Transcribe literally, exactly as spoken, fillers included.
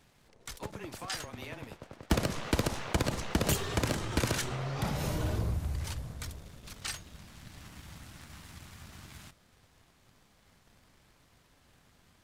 Opening fire on the enemy.